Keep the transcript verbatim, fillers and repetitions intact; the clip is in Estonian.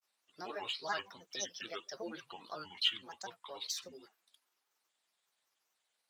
Narvast laekunud teekirjade hulk on olnud silmatorkavalt suur.